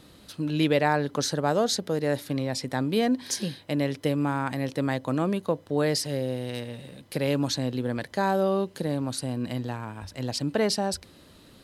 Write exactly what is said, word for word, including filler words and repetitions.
liberal conservador, se podría definir así también. Sí. En el tema, en el tema económico, pues eh, creemos en el libre mercado, creemos en, en, las, en las empresas.